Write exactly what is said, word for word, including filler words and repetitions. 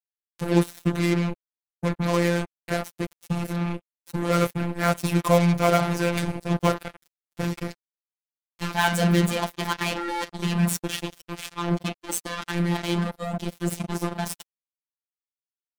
auszugeben und neue Perspektiven zu eröffnen. Herzlich willkommen bei der Hanseln und Podcast. Daran sammeln Sie auf Ihre eigene Lebensgeschichte, Erkenntnisse, eine Erinnerung, die für Sie besonders